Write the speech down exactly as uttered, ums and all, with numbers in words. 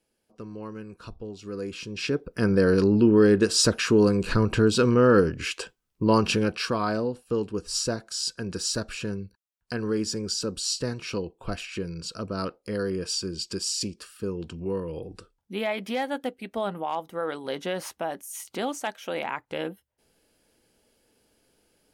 The Mormon couple's relationship and their lurid sexual encounters emerged, launching a trial filled with sex and deception and raising substantial questions about Arius's deceit-filled world. The idea that the people involved were religious but still sexually active.